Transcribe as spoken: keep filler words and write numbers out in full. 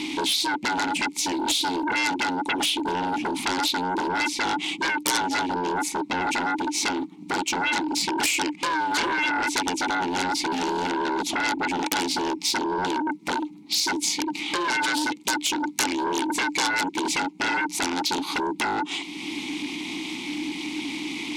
的时代来去解释那段故事的所发生的那些那大家的名词标准底下的主感情绪。然后这个这个一样情人一样，从来不觉得爱是正面的事情，那就是一种概念，在概念底下包杂着很多。